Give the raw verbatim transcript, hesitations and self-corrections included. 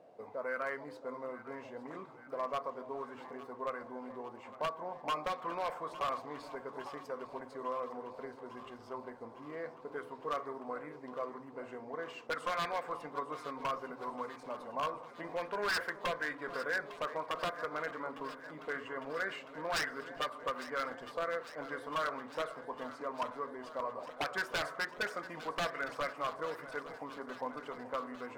în care era emis pe numele lui Jamil, de la data de douăzeci și trei februarie două mii douăzeci și patru. Mandatul nu a fost transmis de către secția de poliție rurală numărul treisprezece Zău de Câmpie, către structura de urmăriri din cadrul I B J Mureș. Persoana nu a fost introdusă în bazele de urmăriți național. Prin controlul efectuat de I G P R, s-a constatat că managementul I P J Mureș nu a exercitat supravegherea necesară în gestionarea unui caz cu potențial major de escaladare. Aceste aspecte sunt imputabile în sarcina a trei ofițeri cu funcție de conducere din cadrul I B J